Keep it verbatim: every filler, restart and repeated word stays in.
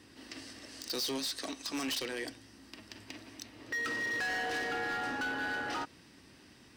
Das sowas kann, kann man nicht tolerieren.